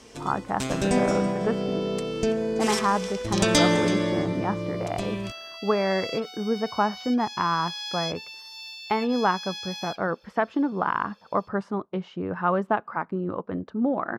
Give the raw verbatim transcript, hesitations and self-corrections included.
podcast episode for this week, and I had this kind of revelation yesterday where it was a question that asked, like, any lack of percep- or perception of lack or personal issue, how is that cracking you open to more?